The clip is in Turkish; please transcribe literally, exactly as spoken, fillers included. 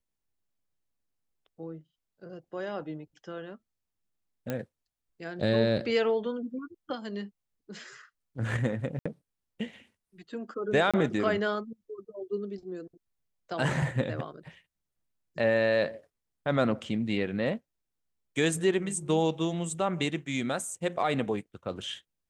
Oy. Evet, bayağı bir miktar ya. Evet. Yani soğuk bir Ee, yer olduğunu biliyorum da hani bütün karın devam ediyorum. kaynağının orada olduğunu bilmiyordum. Tamam, devam et. Ee, hemen okuyayım diğerine. Hı Gözlerimiz hı. doğduğumuzdan beri büyümez, hep aynı boyutta kalır.